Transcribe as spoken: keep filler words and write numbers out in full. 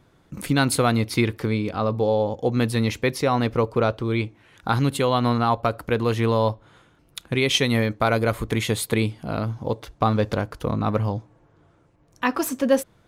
financovanie cirkvi alebo obmedzenie špeciálnej prokuratúry. A hnutie Olano naopak predložilo riešenie paragrafu tri šesť tri od pán Vetra, kto navrhol. Ako sa teda